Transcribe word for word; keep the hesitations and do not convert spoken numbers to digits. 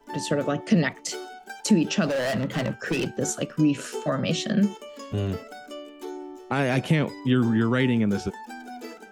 to sort of like connect to each other and kind of create this like reef formation. Mm. I, I can't. Your your writing in this